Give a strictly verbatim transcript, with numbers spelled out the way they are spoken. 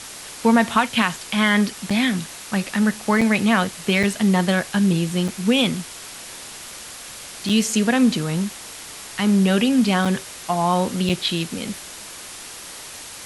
for my podcast. And bam, like I'm recording right now. There's another amazing win. Do you see what I'm doing? I'm noting down all the achievements.